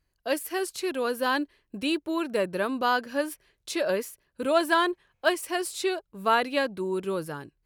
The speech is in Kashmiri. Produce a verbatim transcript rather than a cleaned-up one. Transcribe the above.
أسۍ حظ چھِ روزان دی پوٗر دٮ۪درم باغ حظ چھِ أسۍ روزان أسۍ حظ چھِ واریاہ دوٗر روزان۔